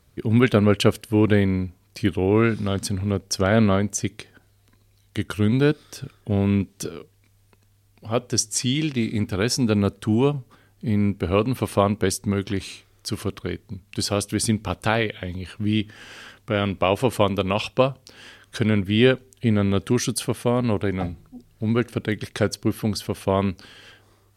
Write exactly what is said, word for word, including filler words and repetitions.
Die Umweltanwaltschaft wurde in Tirol neunzehnhundertzweiundneunzig gegründet und hat das Ziel, die Interessen der Natur in Behördenverfahren bestmöglich zu vertreten. Das heißt, wir sind Partei eigentlich. Wie bei einem Bauverfahren der Nachbar können wir in einem Naturschutzverfahren oder in einem Umweltverträglichkeitsprüfungsverfahren